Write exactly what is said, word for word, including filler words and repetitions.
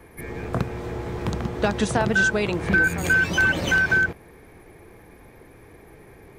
Doctor Savage is waiting for you in front of you.